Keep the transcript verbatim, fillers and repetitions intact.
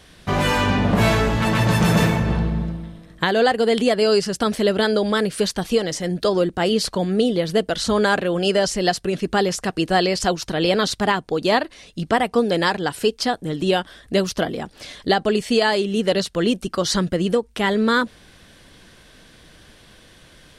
A lo largo del día de hoy se están celebrando manifestaciones en todo el país con miles de personas reunidas en las principales capitales australianas para apoyar y para condenar la fecha del Día de Australia. La policía y líderes políticos han pedido calma